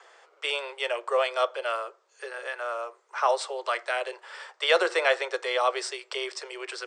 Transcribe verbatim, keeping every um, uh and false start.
being, you know, growing up in a, in a in a household like that. And the other thing I think that they obviously gave to me, which was